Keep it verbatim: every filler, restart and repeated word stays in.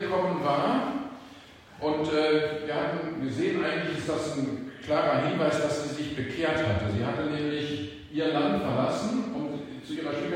gekommen war. Und äh, wir hatten gesehen, eigentlich ist das ein klarer Hinweis, dass sie sich bekehrt hatte. Sie hatte nämlich ihr Land verlassen, um zu ihrer Schwiegermutter